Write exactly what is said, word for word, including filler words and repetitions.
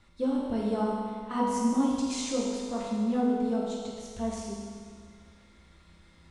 Yard by yard, Ab's mighty strokes brought him nearer the object of his pursuit.